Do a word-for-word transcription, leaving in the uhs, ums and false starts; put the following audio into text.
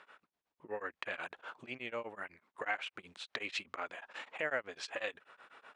roared Tad, leaning over and grasping Stacy by the hair of his head.